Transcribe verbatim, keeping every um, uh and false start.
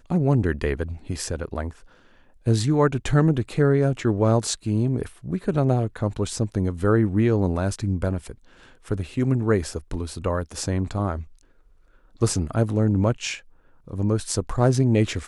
"I wonder, David," he said at length, "as you are determined to carry out your wild scheme, if we could not accomplish something of very real and lasting benefit for the human race of Pellucidar at the same time. Listen, I have learned much of a most surprising nature